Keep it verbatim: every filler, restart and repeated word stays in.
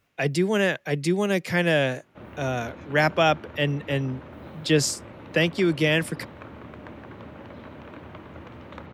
I do want to I do want to kind of uh, wrap up and and just thank you again for